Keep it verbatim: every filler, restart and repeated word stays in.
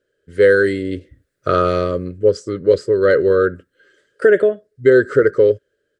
very um, what's the what's the right word? Critical. Very critical